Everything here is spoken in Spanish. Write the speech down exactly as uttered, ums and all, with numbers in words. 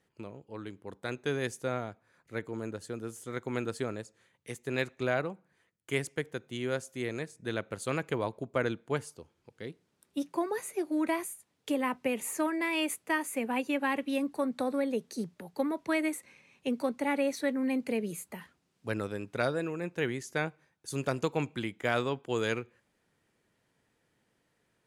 ¿no? O lo importante de esta recomendación, de estas recomendaciones, es tener claro qué expectativas tienes de la persona que va a ocupar el puesto, ¿ok? ¿Y cómo aseguras que la persona esta se va a llevar bien con todo el equipo? ¿Cómo puedes encontrar eso en una entrevista? Bueno, de entrada en una entrevista es un tanto complicado poder